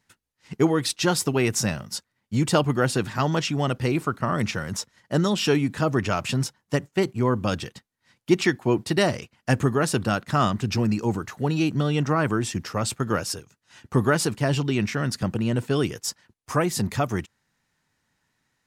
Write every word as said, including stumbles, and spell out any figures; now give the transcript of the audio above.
It works just the way it sounds. You tell Progressive how much you want to pay for car insurance, and they'll show you coverage options that fit your budget. Get your quote today at Progressive dot com to join the over twenty-eight million drivers who trust Progressive. Progressive Casualty Insurance Company and Affiliates. Price and coverage.